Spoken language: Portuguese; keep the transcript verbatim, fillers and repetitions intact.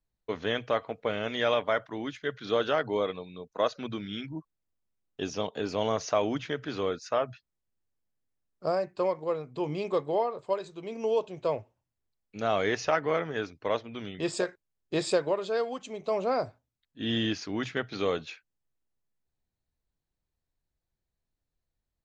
Tô vendo, tô acompanhando e ela vai pro último episódio agora, no, no próximo domingo. Eles vão, eles vão lançar o último episódio, sabe? Ah, então agora, domingo agora, fora esse domingo, no outro então. Não, esse é agora mesmo, próximo domingo. Esse, é- esse agora já é o último então já? Isso, o último episódio.